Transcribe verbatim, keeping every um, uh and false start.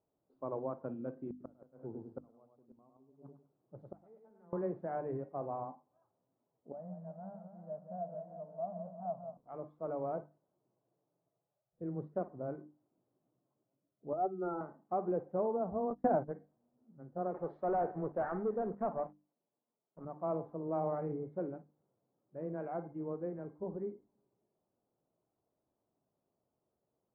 الصلوات التي فاتته في السنوات الماضية. الصحيح أنه ليس عليه قضاء، وإنما إذا تاب إلى الله يحافظ على الصلوات في المستقبل، وأما قبل التوبة فهو كافر، من ترك الصلاة متعمدا كفر، كما قال صلى الله عليه وسلم: بين العبد وبين الكفر